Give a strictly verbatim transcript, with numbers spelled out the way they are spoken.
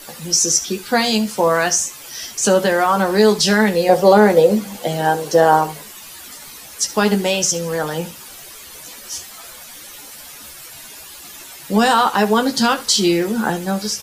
He says, keep praying for us. So they're on a real journey of learning, and um, it's quite amazing, really. Well, I want to talk to you. I noticed